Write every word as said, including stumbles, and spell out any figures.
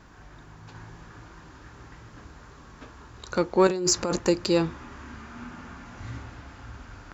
кокорин в спартаке